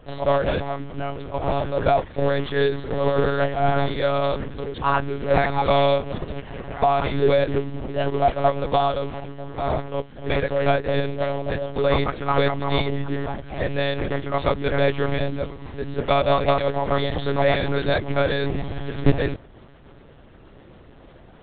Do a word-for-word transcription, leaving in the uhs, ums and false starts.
started um, um, about four inches or uh, on the uh, body width on the bottom. Um, basically, I did this blade with these, and then took the measurement. It's about uh, three inches away, and the neck cut is.